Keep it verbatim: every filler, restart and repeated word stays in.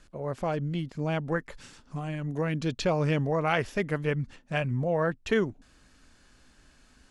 So if I meet Lampwick, I am going to tell him what I think of him, and more too.